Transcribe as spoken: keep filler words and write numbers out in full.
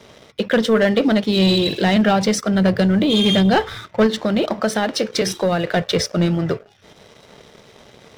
ఇక్కడ చూడండి మనకి లైన్ డ్రా చేసుకున్న దగ్గర నుండి ఈ విధంగా కొలుచుకొని ఒక్కసారి చెక్ చేసుకోవాలి కట్ చేసుకునే ముందు.